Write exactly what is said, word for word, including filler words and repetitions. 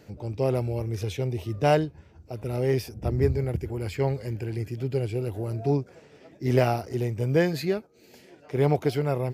con toda la modernización digital, a través también de una articulación entre el Instituto Nacional de Juventud y la, y la Intendencia. Creemos que es una herramienta